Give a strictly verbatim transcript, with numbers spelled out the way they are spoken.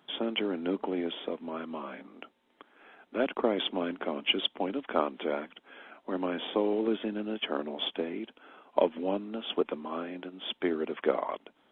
center and nucleus of my mind. That Christ-mind conscious point of contact where my soul is in an eternal state of oneness with the mind and spirit of God.